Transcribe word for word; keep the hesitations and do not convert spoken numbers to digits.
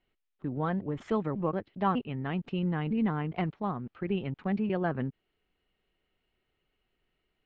who won with Silver Bullet Die in nineteen ninety-nine and Plum Pretty in twenty eleven.